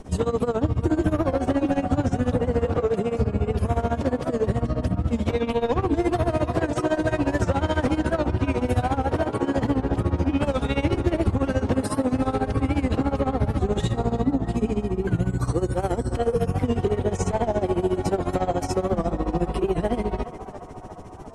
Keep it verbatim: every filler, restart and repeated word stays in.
जो वक्त रोज में गुजरे वही इबादत है, ये मोमिना कसलन ज़ाहिरों की आदत है। नवीद खुल्द सुनाती हवा जो शाम की है, खुदा तलक ये रसाई जो खासो आम की है।